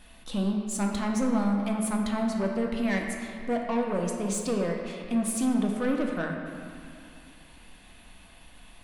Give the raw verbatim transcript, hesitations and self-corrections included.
came sometimes alone and sometimes with their parents, but always they stared and seemed afraid of her.